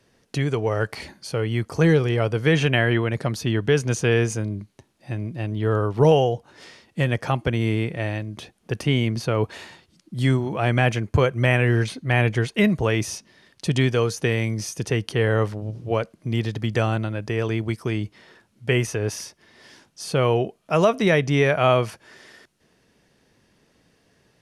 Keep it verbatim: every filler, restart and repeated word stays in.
do the work. So you clearly are the visionary when it comes to your businesses and and and your role in a company and the team. So you, I imagine, put managers managers in place to do those things, to take care of what needed to be done on a daily, weekly basis. So I love the idea of